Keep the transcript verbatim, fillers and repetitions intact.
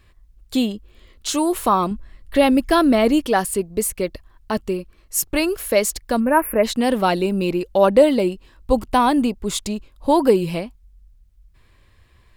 ਕੀ Truefarm Cremica Marie classic biscuit ਅਤੇ spring fest ਕਮਰਾ freshener ਵਾਲੇ ਮੇਰੇ ਆਰਡਰ ਲਈ ਭੁਗਤਾਨ ਦੀ ਪੁਸ਼ਟੀ ਹੋ ਗਈ ਹੈ?